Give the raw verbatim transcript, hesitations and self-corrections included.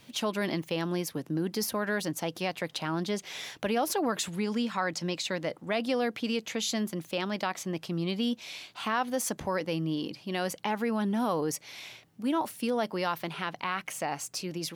children and families with mood disorders and psychiatric challenges, but he also works really hard to make sure that regular pediatricians and family docs in the community have the support they need. You know, as everyone knows, we don't feel like we often have access to these